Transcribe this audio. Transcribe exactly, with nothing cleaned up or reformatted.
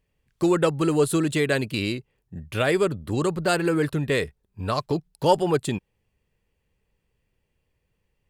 ఎక్కువ డబ్బులు వసూలు చేయడానికి డ్రైవర్ దూరపు దారిలో వెళ్తుంటే నాకు కోపమొచ్చింది.